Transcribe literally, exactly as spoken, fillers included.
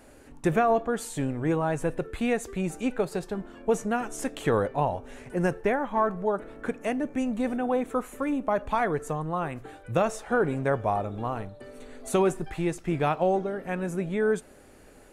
Developers soon realized that the P S P's ecosystem was not secure at all, and that their hard work could end up being given away for free by pirates online, thus hurting their bottom line. So as the P S P got older and as the years